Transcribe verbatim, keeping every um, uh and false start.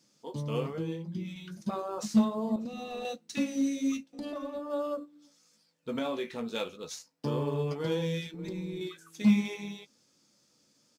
Starring fa sol la ti do. The melody comes out of this. Do re mi fi.